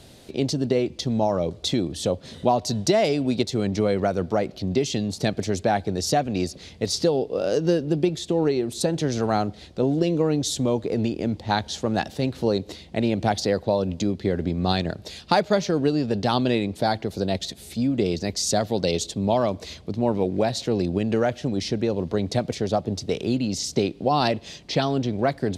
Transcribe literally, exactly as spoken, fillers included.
into the day tomorrow, too. So while today we get to enjoy rather bright conditions, temperatures back in the seventies, it's still uh, the, the big story centers around the lingering smoke and the impacts from that. Thankfully, any impacts to air quality do appear to be minor. High pressure really the dominating factor for the next few days, next several days. Tomorrow, with more of a westerly wind direction, we should be able to bring temperatures up into the eighties statewide, challenging records